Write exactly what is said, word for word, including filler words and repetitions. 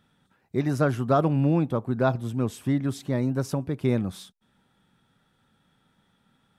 Eles ajudaram muito a cuidar dos meus filhos que ainda são pequenos.